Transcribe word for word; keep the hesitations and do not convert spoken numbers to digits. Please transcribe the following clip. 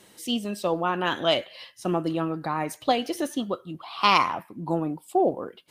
season, so why not let some of the younger guys play just to see what you have going forward?